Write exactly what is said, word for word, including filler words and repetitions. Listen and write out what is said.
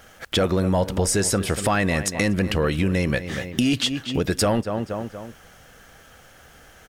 Juggling multiple systems for finance, inventory, you name it, each with its own